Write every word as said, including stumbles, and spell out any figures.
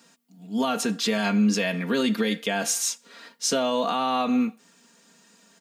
lots of gems and really great guests. So, um,